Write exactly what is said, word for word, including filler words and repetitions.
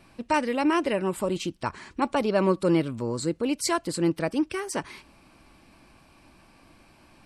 Il padre e la madre erano fuori città, ma appariva molto nervoso. I poliziotti sono entrati in casa